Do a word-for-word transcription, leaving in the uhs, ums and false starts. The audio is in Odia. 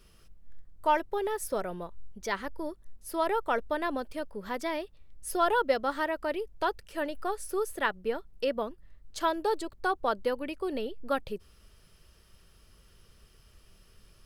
କଳ୍ପନାସ୍ୱରମ, ଯାହାକୁ ସ୍ୱର-କଳ୍ପନା ମଧ୍ୟ କୁହାଯାଏ, ସ୍ୱର ବ୍ୟବହାର କରି ତତ୍‌କ୍ଷଣିକ ସୁଶ୍ରାବ୍ୟ ଏବଂ ଛନ୍ଦଯୁକ୍ତ ପଦ୍ୟଗୁଡ଼ିକୁ ନେଇ ଗଠିତ ।